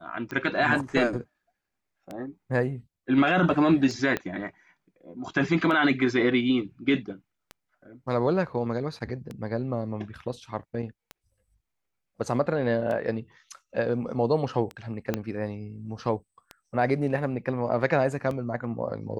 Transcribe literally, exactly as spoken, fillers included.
عن تراكات اي حد تاني. مختلف. فاهم؟ ايوه. المغاربه كمان بالذات يعني مختلفين كمان عن الجزائريين جدا. فاهم؟ ما انا بقول لك هو مجال واسع جدا، مجال ما, ما بيخلصش حرفيا. بس عامة يعني يعني آه، موضوع مشوق اللي احنا بنتكلم فيه ده، يعني مشوق. وانا عاجبني ان احنا بنتكلم على فكرة. انا عايز اكمل معاك المو- الموضوع